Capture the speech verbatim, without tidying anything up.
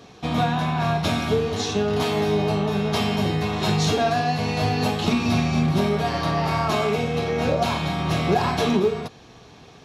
Trying to keep it out here like a